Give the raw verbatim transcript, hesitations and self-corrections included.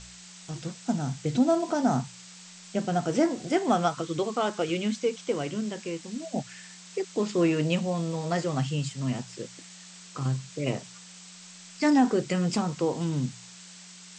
あ、どこかな、ベトナムかな。やっぱなんか全、全部はなんかどこからか輸入してきてはいるんだけれども、結構そういう日本の同じような品種のやつがあって、じゃなくてもちゃんと、うん。